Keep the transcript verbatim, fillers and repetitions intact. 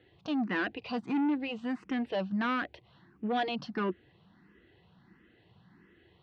that because in the resistance of not wanting to go